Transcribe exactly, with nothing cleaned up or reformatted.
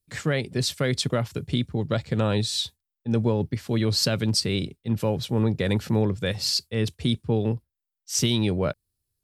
create this photograph that people would recognize in the world before you're seventy involves what I'm getting from all of this is people seeing your work.